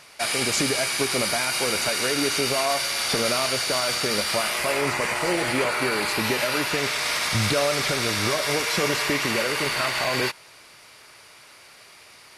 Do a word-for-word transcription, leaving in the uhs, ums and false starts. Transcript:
To see the experts on the back where the tight radiuses are, so the novice guys getting the flat planes, but the whole deal here is to get everything done in terms of grunt work, so to speak, and get everything compounded.